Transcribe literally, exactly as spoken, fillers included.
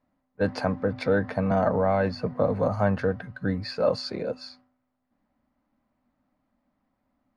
The temperature cannot rise above one hundred degrees Celsius.